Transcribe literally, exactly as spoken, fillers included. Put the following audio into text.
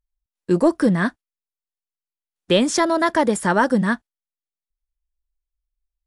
動くな。電車の中で騒ぐな。